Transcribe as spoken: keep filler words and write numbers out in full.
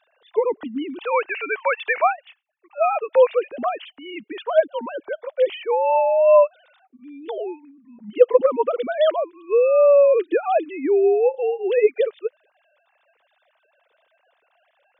Скоро піднімете, що не хочете мать. Зараз то щось не мать і пішли до мене про те, що... Ну, є проблема з Ремема з Діанію Лейкерс.